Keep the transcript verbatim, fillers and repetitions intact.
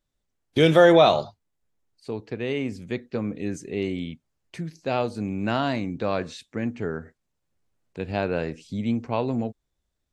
Doing very well. So today's victim is a two thousand nine Dodge Sprinter that had a heating problem.